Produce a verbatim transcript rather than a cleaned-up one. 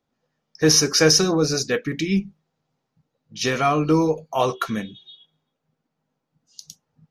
His successor was his deputy, Geraldo Alckmin.